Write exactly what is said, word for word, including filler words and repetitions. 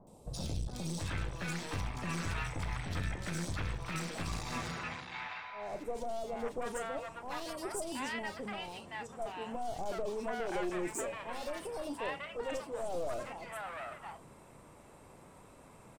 Apa apa lupa apa? Ah, nama saya Gina Kumar. Gina Kumar ada di mana di Indonesia? Ada di Kuala Lumpur. Ada di Kuala Lumpur.